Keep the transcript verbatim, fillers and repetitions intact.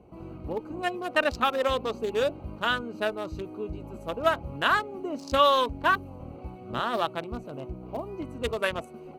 僕が今から喋ろうとしている感謝の祝日、それは何でしょうか？まあわかりますよね。本日でございます。